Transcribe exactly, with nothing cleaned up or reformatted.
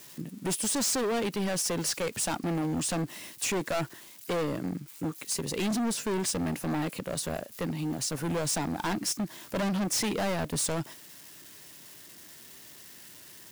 Hvis du så sidder i det her selskab sammen med nogen, som trigger, øh, nu ser vi så ensomhedsfølelse, men for mig kan det også være, den hænger selvfølgelig også sammen med angsten. Hvordan håndterer jeg det så?